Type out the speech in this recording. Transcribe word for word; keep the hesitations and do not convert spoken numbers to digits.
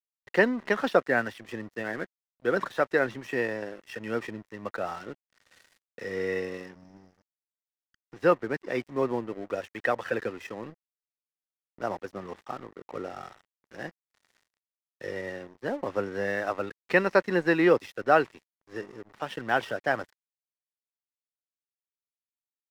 כן, כן חשבתי על אנשים שנמצאים, האמת, באמת חשבתי על אנשים ש... שאני אוהב שנמצאים בקהל. זהו, באמת הייתי מאוד מאוד מרוגש, בעיקר בחלק הראשון. למה, הרבה זמן לא הופענו וכל ה... זה. זהו, אבל, אבל כן נתתי לזה להיות, השתדלתי. זה מופע של מעל שעתיים,